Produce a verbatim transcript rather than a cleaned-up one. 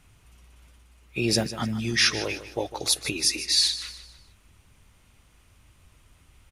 He is an unusually vocal species.